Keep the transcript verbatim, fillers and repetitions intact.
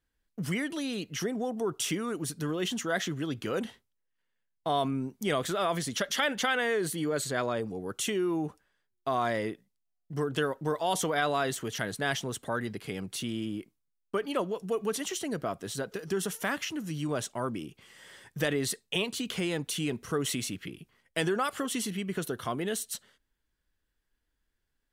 weirdly, during World War Two, it was the relations were actually really good. Um, you know, because obviously China, China is the U S's ally in World War Two. Uh, we're there. We're also allies with China's Nationalist Party, the K M T. But you know what, what? What's interesting about this is that th- there's a faction of the U S Army that is anti-K M T and pro-C C P, and they're not pro-C C P because they're communists.